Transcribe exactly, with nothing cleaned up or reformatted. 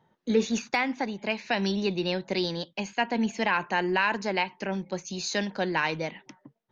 L'esistenza di tre famiglie di neutrini è stata misurata al Large Electron Position Collider.